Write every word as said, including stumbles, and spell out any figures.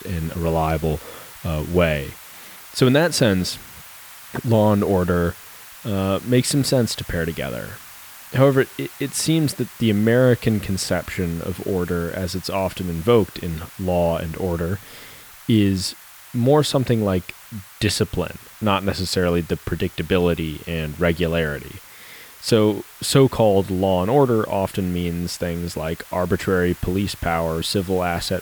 in a reliable uh, way. So in that sense, Law and Order uh, makes some sense to pair together. However, it, it seems that the American conception of order, as it's often invoked in Law and Order, is more something like discipline, not necessarily the predictability and regularity. So, so-called law and order often means things like arbitrary police power, civil asset